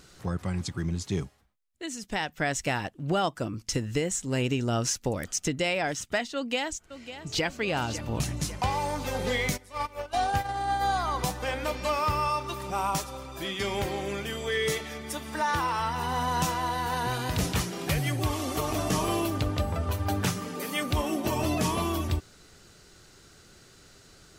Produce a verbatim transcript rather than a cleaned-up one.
before a finance agreement is due. This is Pat Prescott. Welcome to This Lady Loves Sports. Today, our special guest, Jeffrey Osborne. On the wings of love, up and above the clouds, the only way to fly. And you woo, woo, woo. And you woo, woo, woo.